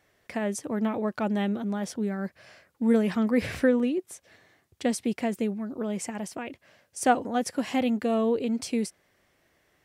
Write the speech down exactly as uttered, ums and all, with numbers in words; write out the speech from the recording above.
because, or not work on them unless we are really hungry for leads, just because they weren't really satisfied. So let's go ahead and go into